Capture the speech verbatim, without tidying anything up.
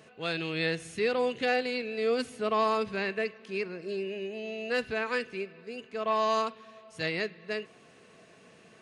ونيسرك لليسرى فذكر إن نفعت الذكرى سيذكر